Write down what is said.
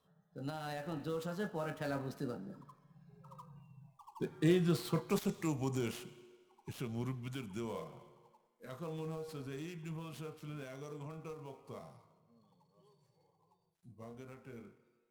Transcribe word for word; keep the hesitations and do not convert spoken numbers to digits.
না এখন জোশ আছে, পরে ঠেলা বুঝতে পারবেন। এই যে ছোট্ট ছোট্ট উপদেশ এসব মুরব্বীদের দেওয়া, এখন মনে হচ্ছে যে এই বিমল সাহেব ছিলেন এগারো ঘন্টার বক্তা। বাগেরহাটের